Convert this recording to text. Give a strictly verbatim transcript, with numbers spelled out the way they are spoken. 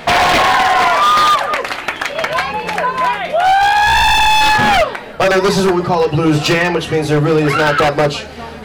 By the way, this is what we call a blues jam, which means there really is not that much